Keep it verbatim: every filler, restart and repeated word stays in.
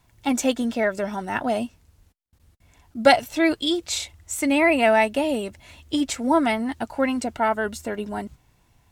and taking care of their home that way. But through each scenario I gave, each woman, according to Proverbs thirty-one,